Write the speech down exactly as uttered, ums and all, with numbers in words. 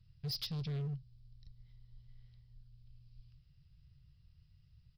Those children.